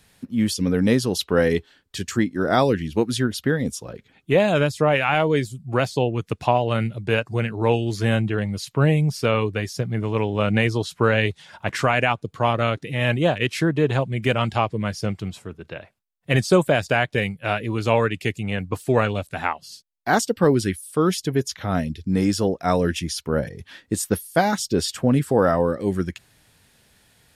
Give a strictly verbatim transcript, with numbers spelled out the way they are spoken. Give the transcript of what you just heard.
use some of their nasal spray to treat your allergies. What was your experience like? Yeah, that's right. I always wrestle with the pollen a bit when it rolls in during the spring. So they sent me the little uh, nasal spray. I tried out the product, and yeah, it sure did help me get on top of my symptoms for the day. And it's so fast acting, uh, it was already kicking in before I left the house. Astepro is a first-of-its-kind nasal allergy spray. It's the fastest twenty-four hour over the